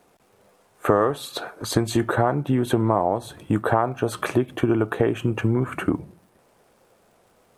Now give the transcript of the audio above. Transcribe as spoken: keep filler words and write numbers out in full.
First, since you can't use a mouse, you can't just click to the location to move to.